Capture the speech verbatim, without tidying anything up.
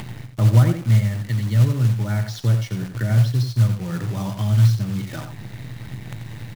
A white man in a yellow and black sweatshirt grabs his snowboard while on a snowy hill.